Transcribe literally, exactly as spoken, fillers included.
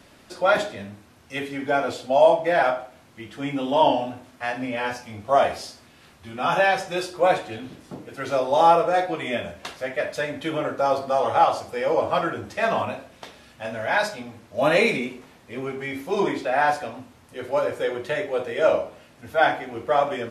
Question, if you've got a small gap between the loan and the asking price. Do not ask this question if there's a lot of equity in it. Take that same two hundred thousand dollar house. If they owe one hundred ten on it and they're asking one eighty, it would be foolish to ask them if, what, if they would take what they owe. In fact, it would probably